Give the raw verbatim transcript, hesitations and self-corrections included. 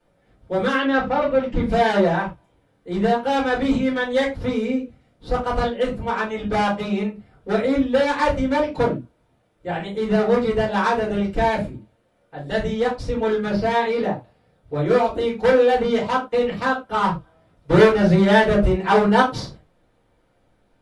ومعنى فرض الكفاية إذا قام به من يكفي سقط الإثم عن الباقين، وإلا عدم الكل. يعني إذا وجد العدد الكافي الذي يقسم المسائل ويعطي كل ذي حق حقه دون زيادة أو نقص،